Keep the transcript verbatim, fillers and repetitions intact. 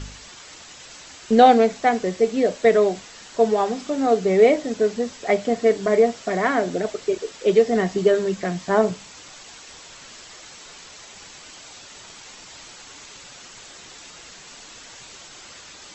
No, no es tanto, es seguido, pero como vamos con los bebés, entonces hay que hacer varias paradas, ¿verdad? Porque ellos en la silla es muy cansados.